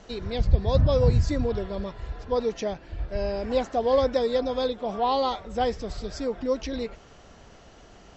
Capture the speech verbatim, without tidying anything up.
I mjestom odboru i svim udrugama s područja e, mjesta Voloder jedno veliko hvala, zaista su se svi uključili.